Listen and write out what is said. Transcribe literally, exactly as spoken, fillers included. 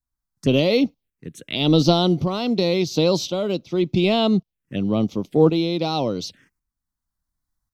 Today, it's Amazon Prime Day. Sales start at three p m and run for forty-eight hours.